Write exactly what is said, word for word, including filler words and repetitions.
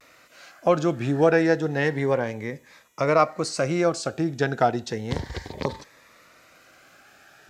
और जो व्यूअर है या जो नए व्यूअर आएंगे, अगर आपको सही और सटीक जानकारी चाहिए तो